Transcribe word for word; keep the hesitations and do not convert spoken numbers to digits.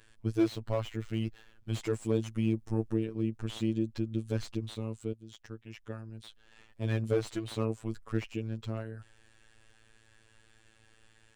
With this apostrophe, Mister Fledgeby appropriately proceeded to divest himself of his Turkish garments and invest himself with Christian attire.